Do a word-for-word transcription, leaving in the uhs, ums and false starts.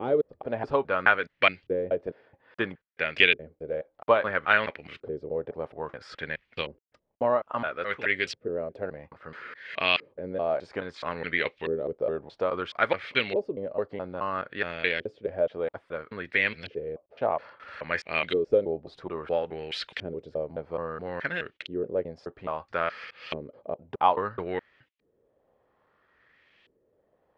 I was gonna have hope done have it done today. I didn't done get it today, but I have I only have a couple days more left work today. So tomorrow I'm at that's pretty good around tournament from uh and then uh, just gonna I'm gonna be upward with the other stuff. There's I've been also been working on uh yeah, yeah yesterday actually I definitely bam in the day shop. My uh go sun goals to the wall goals kind which is um more more kind of you're like in Serpina that um uh, outdoor door.